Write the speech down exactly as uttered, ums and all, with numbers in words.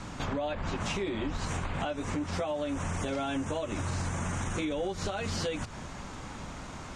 right to choose over controlling their own bodies. He also seeks